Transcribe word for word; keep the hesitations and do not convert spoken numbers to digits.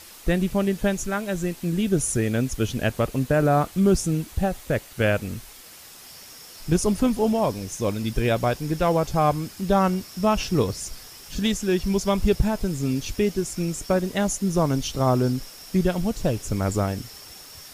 Denn die von den Fans lang ersehnten Liebesszenen zwischen Edward und Bella müssen perfekt werden. Bis um fünf Uhr morgens sollen die Dreharbeiten gedauert haben, dann war Schluss. Schließlich muss Vampir Pattinson spätestens bei den ersten Sonnenstrahlen wieder im Hotelzimmer sein.